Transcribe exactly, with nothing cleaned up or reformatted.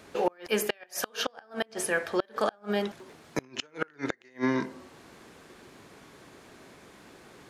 or is there a social element? Is there a political element? In general, in the game,